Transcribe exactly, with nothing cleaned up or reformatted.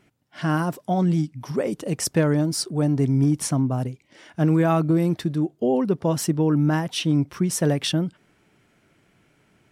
have only great experience when they meet somebody. And we are going to do all the possible matching pre-selection